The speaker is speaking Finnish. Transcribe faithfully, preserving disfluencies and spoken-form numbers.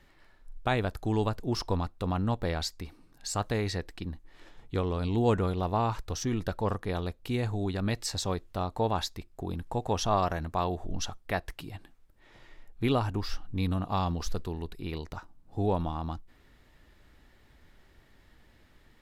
Päivät kuluvat uskomattoman nopeasti, sateisetkin, jolloin luodoilla vaahto syltä korkealle kiehuu ja metsä soittaa kovasti kuin koko saaren pauhuunsa kätkien. Vilahdus, niin on aamusta tullut ilta, huomaamatta.